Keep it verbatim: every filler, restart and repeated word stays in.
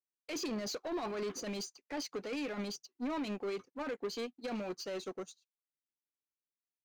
Esines omavolitsemist, käskude eiramist, joominguid, vargusi ja muud seesugust.